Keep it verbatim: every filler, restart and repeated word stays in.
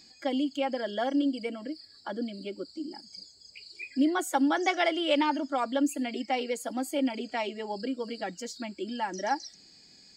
ಕಲಿಕೆ, ಅದರ ಲರ್ನಿಂಗ್ ಇದೆ ನೋಡ್ರಿ, ಅದು ನಿಮಗೆ ಗೊತ್ತಿಲ್ಲ ಅಂತ. ನಿಮ್ಮ ಸಂಬಂಧಗಳಲ್ಲಿ ಏನಾದರೂ ಪ್ರಾಬ್ಲಮ್ಸ್ ನಡೀತಾ ಇವೆ, ಸಮಸ್ಯೆ ನಡೀತಾ ಇವೆ, ಒಬ್ರಿಗೊಬ್ರಿಗೆ ಅಡ್ಜಸ್ಟ್ಮೆಂಟ್ ಇಲ್ಲ ಅಂದ್ರೆ